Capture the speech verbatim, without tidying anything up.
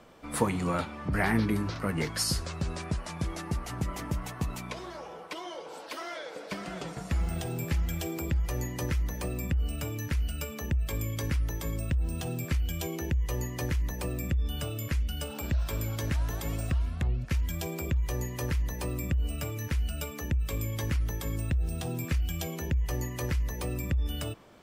for your branding projects.